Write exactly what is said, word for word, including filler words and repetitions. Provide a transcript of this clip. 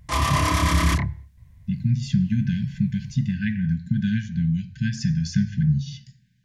Les conditions Yoda font partie des règles de codage de WordPress et de Symfony.